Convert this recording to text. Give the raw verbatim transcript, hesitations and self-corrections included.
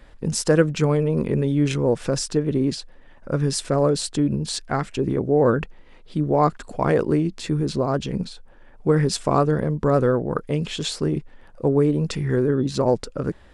instead of joining in the usual festivities of his fellow students after the award, he walked quietly to his lodgings, where his father and brother were anxiously awaiting to hear the result of the